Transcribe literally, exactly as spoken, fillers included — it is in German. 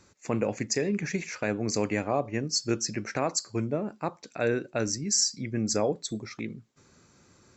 Von der offiziellen Geschichtsschreibung Saudi-Arabiens wird sie dem Staatsgründer Abd al-Aziz ibn Saud zugeschrieben.